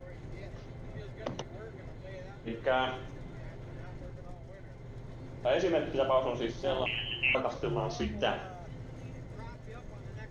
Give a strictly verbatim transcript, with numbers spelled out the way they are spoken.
Mikä? Tai esimerkkitapaus on siis sellainen, tarkastellaan sitä.